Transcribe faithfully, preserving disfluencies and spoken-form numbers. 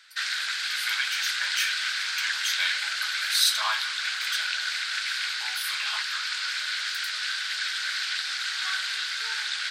The village is mentioned in the Domesday Book as Stuyvesant Lincoln in the Bulford Hundred.